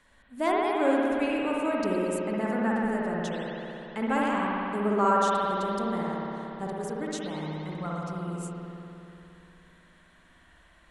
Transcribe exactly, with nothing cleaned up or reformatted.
Then they rode three or four days and never met with adventure, and by hap they were lodged with a gentle man, that was a rich man and well at ease.